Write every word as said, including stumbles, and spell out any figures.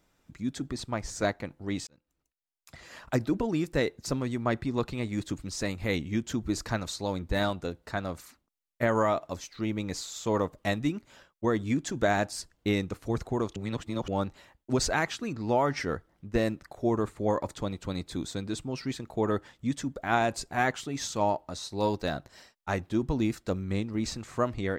YouTube is my second reason. I do believe that some of you might be looking at YouTube and saying, hey, YouTube is kind of slowing down. The kind of era of streaming is sort of ending, where YouTube ads in the fourth quarter of twenty twenty-one was actually larger than quarter four of twenty twenty-two. So in this most recent quarter, YouTube ads actually saw a slowdown. I do believe the main reason from here